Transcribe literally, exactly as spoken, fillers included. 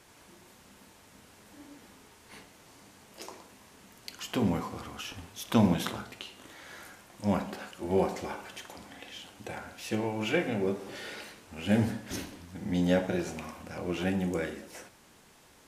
Что, мой хороший? Что, мой сладкий? Вот так. Вот лапочку лишь. Да, все, уже вот, уже меня признал, да, уже не боится.